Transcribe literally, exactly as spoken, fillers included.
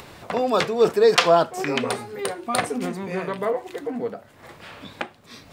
Uma, duas, três, quatro, cinco. Passa, não vai acabar, por que eu vou dar?